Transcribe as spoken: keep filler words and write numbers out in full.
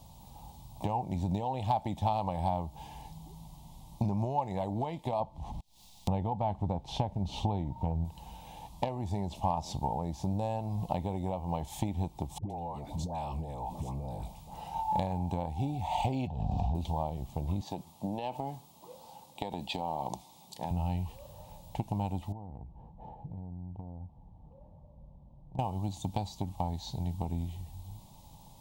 Don't, he said, the only happy time I have in the morning, I wake up and I go back for that second sleep and everything is possible. He said, then I got to get up and my feet hit the floor and it's downhill from there. And uh, he hated his life, and he said, never get a job. And I took him at his word. And uh, no, it was the best advice anybody